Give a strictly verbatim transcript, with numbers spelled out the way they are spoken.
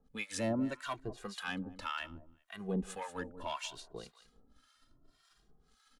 We examined the compass from time to time and went forward cautiously.